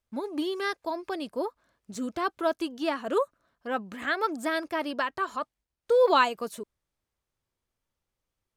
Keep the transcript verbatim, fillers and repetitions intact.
म बिमा कम्पनीको झुटा प्रतिज्ञाहरू र भ्रामक जानकारीबाट हत्तु भएको छु।